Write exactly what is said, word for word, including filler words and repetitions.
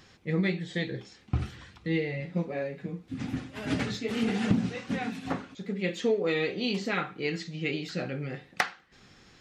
Jeg håber ikke, du ser det. Det håber jeg ikke. Øh, så skal jeg lige have den væk her. Så købte jeg to øh, især. Jeg elsker de her især, dem med.